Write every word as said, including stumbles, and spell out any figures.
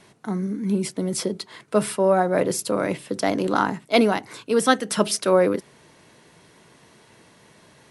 on News Limited before I wrote a story for Daily Life. Anyway, it was like the top story was